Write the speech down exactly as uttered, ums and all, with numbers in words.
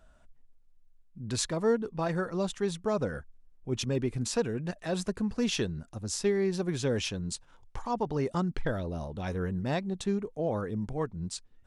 Discovered by her illustrious brother, which may be considered as the completion of a series of exertions probably unparalleled either in magnitude or importance